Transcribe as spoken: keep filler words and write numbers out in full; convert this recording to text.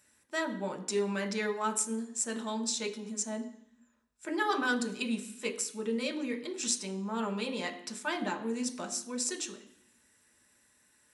"That won't do, my dear Watson," said Holmes, shaking his head. "For no amount of itty fix would enable your interesting monomaniac to find out where these busts were situate."